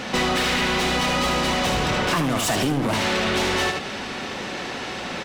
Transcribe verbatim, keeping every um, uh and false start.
A nosa lingua.